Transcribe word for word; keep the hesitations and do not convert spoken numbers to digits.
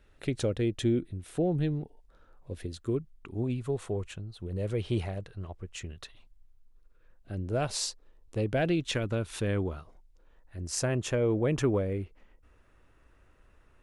Quixote to inform him of his good or evil fortunes whenever he had an opportunity. And thus they bade each other farewell, and Sancho went away